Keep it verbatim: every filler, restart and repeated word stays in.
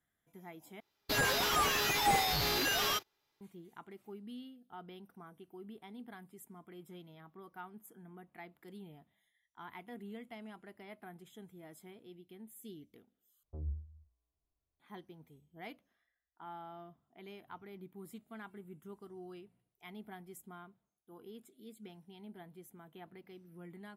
થાય છે। આપણે કોઈ બી બેંકમાં કે કોઈ બી એની બ્રાન્ચીસમાં આપણે જઈને આપણો અકાઉન્ટ્સ નંબર ટાઈપ કરીને એટ અ રિયલ ટાઈમે આપણે કયા ટ્રાન્ઝેક્શન થયા છે એ we can see it હેલ્પિંગથી, right. એટલે આપણે ડિપોઝિટ પણ આપણે વિથડ્રો કરવું હોય એની બ્રાન્ચીસમાં તો એ જ એ જ બેંકની એની બ્રાન્ચીસમાં કે આપણે કંઈ વર્લ્ડના